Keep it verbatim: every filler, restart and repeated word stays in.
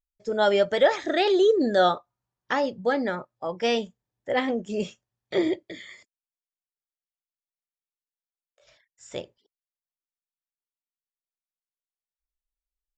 tu novio, pero es re lindo. Ay, bueno, ok, tranqui. Sí.